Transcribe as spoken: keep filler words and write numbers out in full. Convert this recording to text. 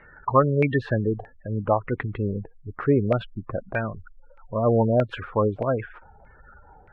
Accordingly descended, and the doctor continued, "The tree must be cut down, or I won't answer for his life."